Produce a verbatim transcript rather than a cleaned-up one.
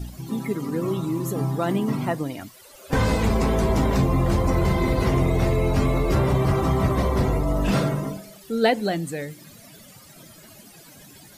He could really use a running headlamp. Lead lenser.